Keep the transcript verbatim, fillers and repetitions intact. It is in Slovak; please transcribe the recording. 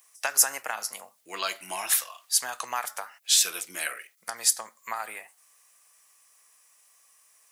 tak zaneprázdnil. We're like Martha. Sme ako Marta. Instead of Mary. Namiesto Márie.